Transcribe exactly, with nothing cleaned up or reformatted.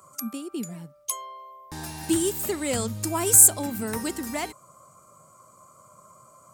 Baby rub. Be thrilled twice over with Red